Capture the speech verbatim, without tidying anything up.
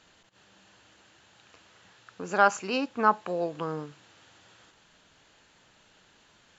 взрослеть на полную